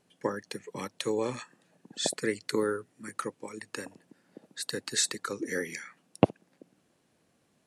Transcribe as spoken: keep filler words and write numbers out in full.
Part of Ottawa-Streator Micropolitan Statistical Area.